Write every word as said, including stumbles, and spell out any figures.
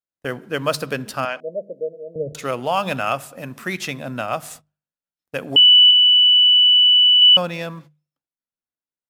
There, there must have been time, there must have been in Lystra long enough and preaching enough that Iconium